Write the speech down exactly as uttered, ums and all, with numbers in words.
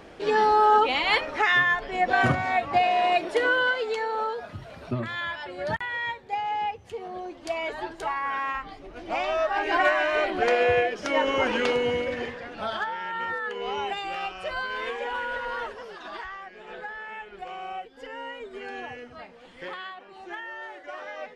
You again? Happy birthday to you. No. Happy birthday to Jessica. Happy birthday to you. Happy birthday to you. Happy birthday to you. Happy birthday